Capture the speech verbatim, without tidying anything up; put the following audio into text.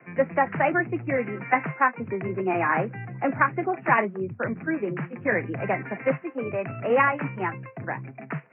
discuss cybersecurity best practices using A I, and practical strategies for improving security against sophisticated A I-enhanced threats.